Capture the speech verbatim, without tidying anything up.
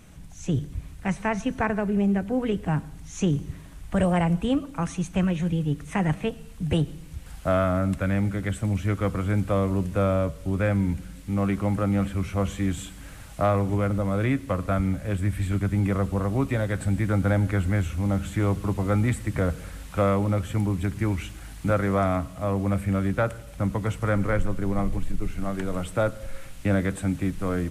Sí. Que es faci part del vivenda pública? Sí. Però garantim el sistema jurídic. S'ha de fer bé. Uh, entenem que aquesta moció que presenta el grup de Podem no li compren ni els seus socis al govern de Madrid, per tant és difícil que tingui recorregut i en aquest sentit entenem que és més una acció propagandística que una acció amb objectius d'arribar a alguna finalitat. Tampoc esperem res del Tribunal Constitucional i de l'Estat i en aquest sentit oi,